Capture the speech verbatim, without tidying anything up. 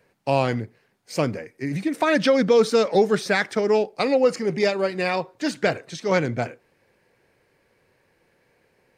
on Sunday. If you can find a Joey Bosa over sack total, I don't know what it's going to be at right now. Just bet it. Just go ahead and bet it.